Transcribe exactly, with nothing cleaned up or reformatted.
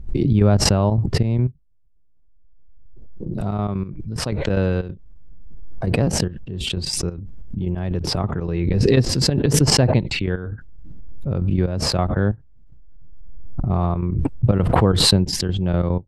U S L team. Um, it's like the, I guess it's just the United Soccer League. It's it's it's the second tier of U S soccer. Um, but of course, since there's no